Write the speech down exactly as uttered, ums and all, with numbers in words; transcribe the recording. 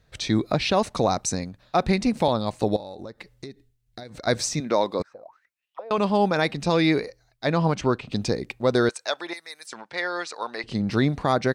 to a shelf collapsing, a painting falling off the wall. Like it, I've I've seen it all go through. I own a home, and I can tell you, I know how much work it can take, whether it's everyday maintenance and repairs or making dream projects